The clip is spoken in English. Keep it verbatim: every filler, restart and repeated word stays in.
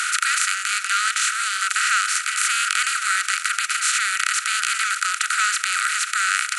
Besson acknowledged rule of the House in saying any word that could be construed as being inimical to Crosby or his bride.